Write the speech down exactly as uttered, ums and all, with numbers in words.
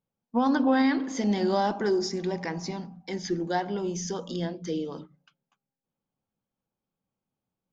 Ron Graham se negó a producir la canción, en su lugar lo hizo Ian Taylor.